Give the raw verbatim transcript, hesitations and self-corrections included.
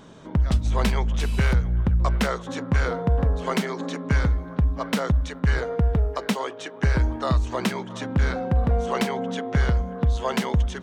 Звоню к тебе, опять к тебе. Звонил к тебе, опять к тебе. Одной тебе, да, звоню к тебе. Звоню к тебе, звоню к тебе.